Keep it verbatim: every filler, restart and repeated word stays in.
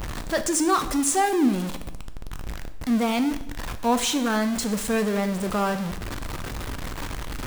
but does not concern me." And then off she ran to the further end of the garden.